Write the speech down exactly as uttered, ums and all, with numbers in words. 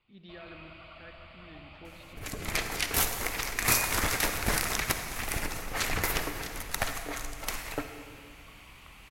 Ideale Möglichkeit, E-Mailen vorzunehmen.